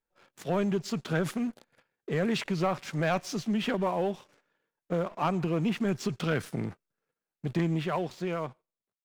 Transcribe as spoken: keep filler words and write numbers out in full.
Freunde zu treffen. Ehrlich gesagt schmerzt es mich aber auch, äh, andere nicht mehr zu treffen, mit denen ich auch sehr